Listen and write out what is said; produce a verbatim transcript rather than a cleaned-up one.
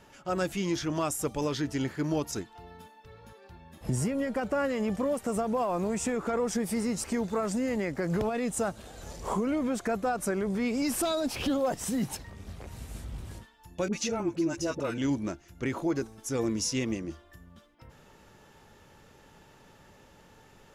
А на финише масса положительных эмоций. Зимнее катание не просто забава, но еще и хорошие физические упражнения. Как говорится, любишь кататься, люби и саночки возить. По вечерам у кинотеатра людно, приходят целыми семьями.